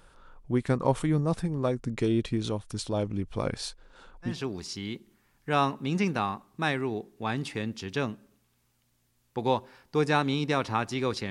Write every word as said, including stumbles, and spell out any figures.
We can offer you nothing like the gaieties of this lively place. 三十五席让民进党迈入完全执政。不过，多家民意调查机构显